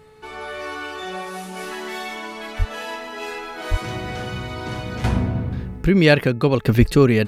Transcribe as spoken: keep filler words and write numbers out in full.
premierka gobolka Victoria